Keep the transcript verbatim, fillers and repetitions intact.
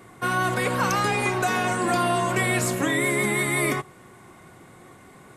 Behind the road is free.